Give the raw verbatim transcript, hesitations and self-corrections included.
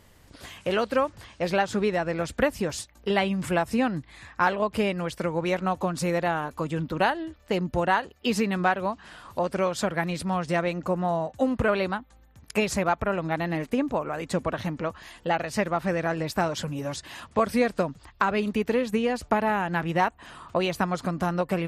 El otro es la subida de los precios, la inflación, algo que nuestro gobierno considera coyuntural, temporal y, sin embargo, otros organismos ya ven como un problema que se va a prolongar en el tiempo. Lo ha dicho, por ejemplo, la Reserva Federal de Estados Unidos. Por cierto, a veintitrés días para Navidad, hoy estamos contando que